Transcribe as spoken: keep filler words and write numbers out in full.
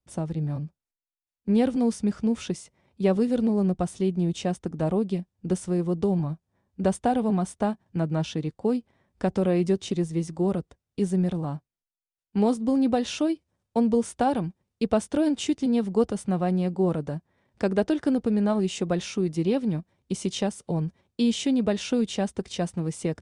Со времен. Нервно усмехнувшись, я вывернула на последний участок дороги до своего дома, до старого моста над нашей рекой, которая идет через весь город, и замерла. Мост был небольшой, он был старым и построен чуть ли не в год основания города, когда только напоминал еще большую деревню, и сейчас он, и еще небольшой участок частного сектора,